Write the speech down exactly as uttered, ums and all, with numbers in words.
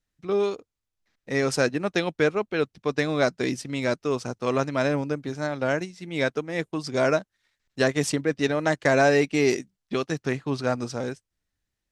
ejemplo, eh, o sea, yo no tengo perro, pero tipo tengo gato. Y si mi gato, o sea, todos los animales del mundo empiezan a hablar y si mi gato me juzgara, ya que siempre tiene una cara de que yo te estoy juzgando, ¿sabes?